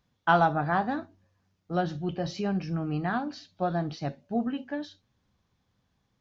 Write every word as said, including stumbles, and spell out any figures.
A la vegada, les votacions nominals poden ser públiques.